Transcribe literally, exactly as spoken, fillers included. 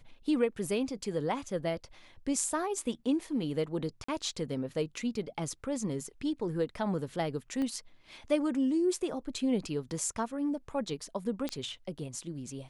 He represented to the latter that, besides the infamy that would attach to them if they treated as prisoners people who had come with a flag of truce, they would lose the opportunity of discovering the projects of the British against Louisiana.